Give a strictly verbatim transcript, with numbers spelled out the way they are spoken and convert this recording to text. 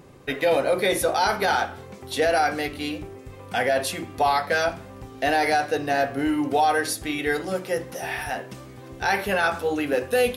Going. Okay, so I've got Jedi Mickey, I got Chewbacca, and I got the Naboo water speeder. Look at that. I cannot believe it. Thank you.